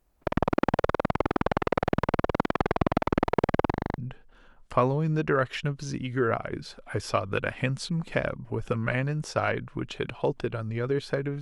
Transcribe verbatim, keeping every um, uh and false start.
Following the direction of his eager eyes, I saw that a hansom cab with a man inside, which had halted on the other side of